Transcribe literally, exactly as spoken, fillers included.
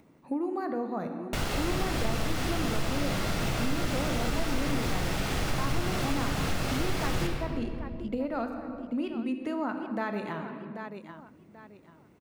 ᱦᱩᱲᱩᱢᱟ ᱨᱚᱦᱚᱭ ᱦᱩᱲᱩᱢᱟ ᱡᱟᱭᱥᱤᱥᱴᱮᱢ ᱨᱚᱦᱚᱭ ᱱᱤᱭᱟᱹ ᱫᱚ ᱨᱚᱦᱚᱭ ᱧᱮᱞ ᱞᱮᱠᱟᱱᱟ ᱛᱟᱦᱚᱞᱮ ᱚᱱᱟ ᱱᱤᱭᱟᱹ ᱠᱟᱹᱴᱤᱡ ᱠᱟᱹᱴᱤᱡ ᱰᱷᱮᱸᱲᱚᱥ ᱢᱤᱫ ᱵᱤᱛᱟᱹᱣᱟᱜ ᱫᱟᱨᱮᱜᱼᱟ ᱫᱟᱨᱮᱜᱼᱟ ᱫᱟᱨᱮᱜᱼᱟ